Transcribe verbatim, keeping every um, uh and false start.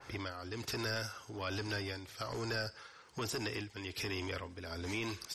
بما علمتنا وعلمنا ينفعنا وزدنا علما يا كريم يا رب العالمين.